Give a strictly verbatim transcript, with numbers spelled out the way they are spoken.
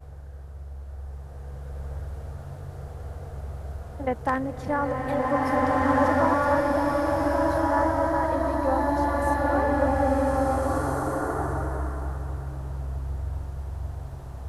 Evet, ben de kiralık ev bakıyordum. Evi görme şansı var mı?